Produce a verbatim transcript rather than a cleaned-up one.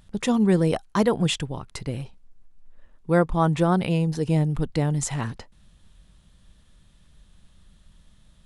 But John, really, I don't wish to walk today." Whereupon John Ames again put down his hat.